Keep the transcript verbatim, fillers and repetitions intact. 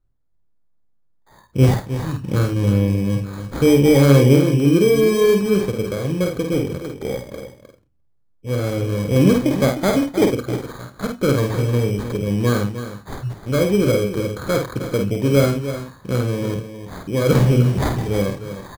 いや、あのー、それで、あの、無料文書とかあんまり書けなくて、いや、あの、もしかしたらある程度あったのかもしれないですけど、まあ、大丈夫だろうと、書かなくて僕が、あの、やろうと思うんですけど、